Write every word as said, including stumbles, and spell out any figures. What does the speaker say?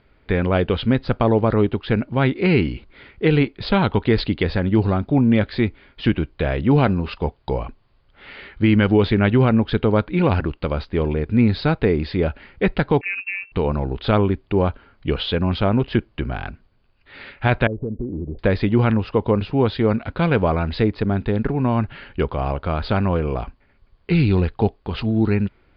Teen laitos metsäpalovaroituksen vai ei, eli saako keskikesän juhlan kunniaksi sytyttää juhannuskokkoa. Viime vuosina juhannukset ovat ilahduttavasti olleet niin sateisia, että kokko on ollut sallittua, jos sen on saanut syttymään. Hätäisempi yhdistäisi juhannuskokon suosion Kalevalan seitsemänteen runoon, joka alkaa sanoilla: ei ole kokko suuren